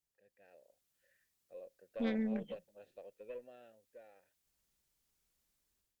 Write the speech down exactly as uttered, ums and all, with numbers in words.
gagal. Kalau gagal, oh, Hmm. udah merasa takut gagal mah udah